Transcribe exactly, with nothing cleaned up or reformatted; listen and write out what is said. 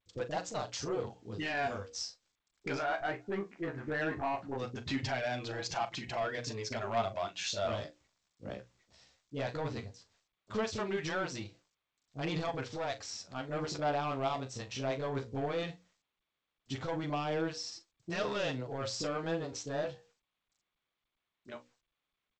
But that's not true with yeah. Hurts. Because I, I think it's very possible that the two tight ends are his top two targets, and he's going to run a bunch. So Right, right. Yeah, go with Higgins. Chris from New Jersey. I need help at flex. I'm nervous about Allen Robinson. Should I go with Boyd, Jacoby Myers, Dillon, or Sermon instead? Nope.